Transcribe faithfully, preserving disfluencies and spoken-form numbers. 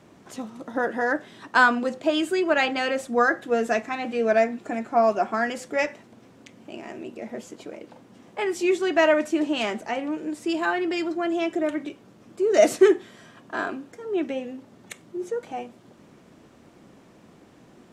to hurt her. Um, with Paisley, what I noticed worked was I kind of do what I'm going to call the harness grip. Hang on, let me get her situated. And it's usually better with two hands. I don't see how anybody with one hand could ever do, do this. um, come here, baby. It's okay.